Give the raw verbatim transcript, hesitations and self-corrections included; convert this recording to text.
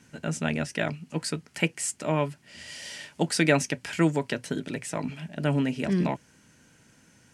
En sån här ganska, också text av, också ganska provokativ liksom. Där hon är helt mm. naken.